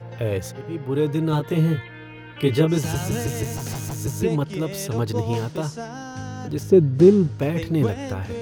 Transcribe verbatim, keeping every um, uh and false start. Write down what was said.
ऐसे भी बुरे दिन आते हैं कि जब इस मतलब समझ नहीं आता, जिससे दिल बैठने लगता है।